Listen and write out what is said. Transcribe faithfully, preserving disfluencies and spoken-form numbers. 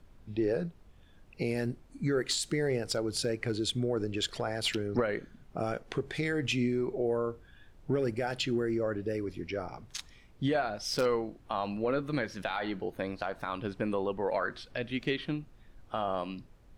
did, and your experience, I would say, because it's more than just classroom, right, uh, prepared you or really got you where you are today with your job? Yeah, so um, one of the most valuable things I've found has been the liberal arts education. Um,